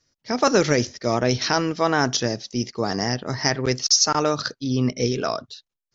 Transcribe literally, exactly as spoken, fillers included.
Cafodd y rheithgor ei hanfon adref ddydd Gwener oherwydd salwch un aelod.